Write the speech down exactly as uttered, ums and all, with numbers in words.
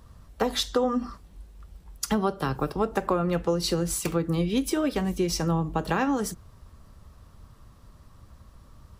Так что вот так вот. Вот такое у меня получилось сегодня видео. Я надеюсь, оно вам понравилось.